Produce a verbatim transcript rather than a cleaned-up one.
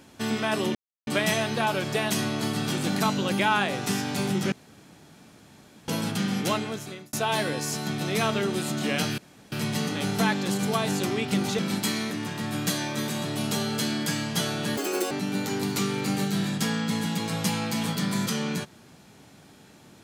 metal band out of Dent. There's a couple of guys who've been. One was named Cyrus and the other was Jeff. They practiced twice a week in gym.